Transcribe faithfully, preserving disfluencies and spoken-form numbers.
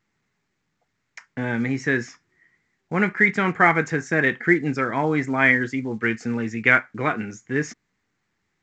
Um, he says, one of Crete's own prophets has said it, Cretans are always liars, evil brutes, and lazy gluttons. This